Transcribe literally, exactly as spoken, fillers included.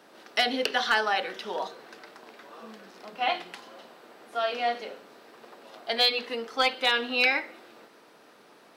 and hit the highlighter tool. Okay? That's all you gotta do. And then you can click down here